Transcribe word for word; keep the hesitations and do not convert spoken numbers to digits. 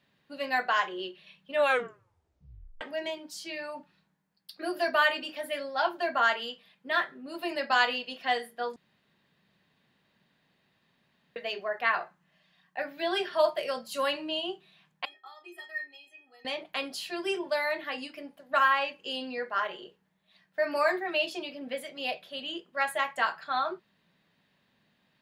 moving our body. You know, our women to move their body because they love their body, not moving their body because they'll they work out. I really hope that you'll join me and all these other amazing women and truly learn how you can thrive in your body. For more information, you can visit me at katie brusack dot com.